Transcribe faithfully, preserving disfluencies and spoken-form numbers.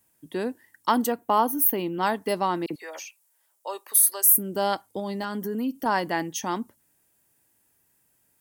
Ancak bazı sayımlar devam ediyor. Oy pusulasında oynandığını iddia eden Trump,